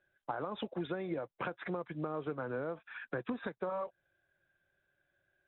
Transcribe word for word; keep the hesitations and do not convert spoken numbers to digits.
À Lens-au-Cousin, il n'y a pratiquement plus de marge de manœuvre. Ben, tout le secteur